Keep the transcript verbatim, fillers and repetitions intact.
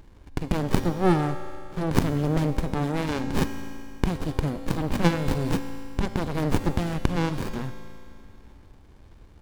Against the wall, halting lamentably round, petticoats and trousers, huddled against the bare plaster.